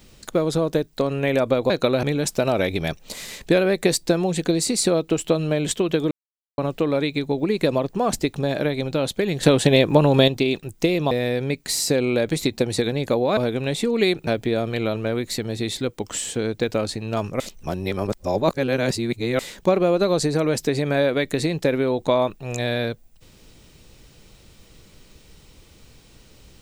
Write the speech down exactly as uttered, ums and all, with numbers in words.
Saadet on neljapäev aega, millest täna räägime. Peale väikest muusikalist sissejuhatust on meil stuudiokülla tulla Riigikogu liige Mart Maastik. Me räägime taas Bellingshausen'i monumendi teema, miks selle püstitamisega nii kaua kahekümnes juuli ja millal me võiksime siis lõpuks teda sinna mannima vabakele rääsi. Paar päeva tagasi salvestasime väikese intervjuuga